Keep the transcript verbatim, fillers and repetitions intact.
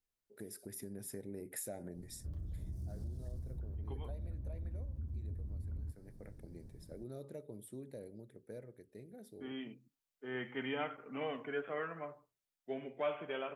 que es cuestión de hacerle exámenes. ¿Alguna otra ¿Y consulta? cómo? Tráemelo, tráemelo y le podemos hacer los exámenes correspondientes. ¿Alguna otra consulta de algún otro perro que tengas? O Sí, eh, quería, no, quería saber nomás cómo, cuál sería la